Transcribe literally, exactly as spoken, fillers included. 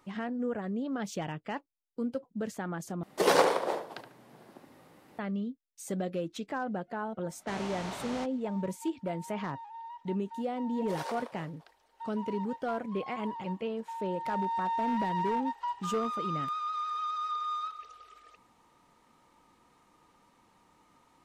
nurani masyarakat untuk bersama-sama tani sebagai cikal bakal pelestarian sungai yang bersih dan sehat. Demikian dilaporkan kontributor D N N T V Kabupaten Bandung, Jovina.